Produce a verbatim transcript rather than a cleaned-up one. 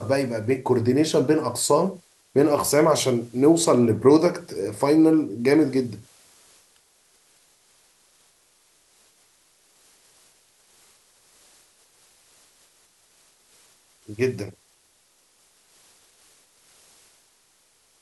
بقى يبقى بين كوردينيشن بين اقسام، بين اقسام عشان نوصل لبرودكت فاينل جامد جدا. جدا.